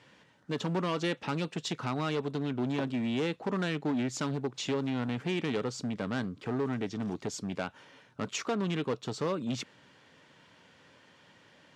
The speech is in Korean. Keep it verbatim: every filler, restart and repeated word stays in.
네, 정부는 어제 방역조치 강화 여부 등을 논의하기 위해 코로나십구 일상회복지원위원회 회의를 열었습니다만 결론을 내지는 못했습니다. 어, 추가 논의를 거쳐서 이십